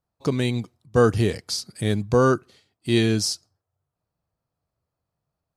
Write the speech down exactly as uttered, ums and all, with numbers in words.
welcoming Bert Hicks. And Bert is